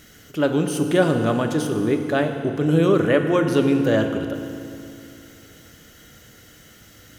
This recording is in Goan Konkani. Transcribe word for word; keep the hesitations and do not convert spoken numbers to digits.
लागून सुक्या हंगामाचे सुरवेक कांय उपन्हंयो रेबवट जमीन तयार करतात.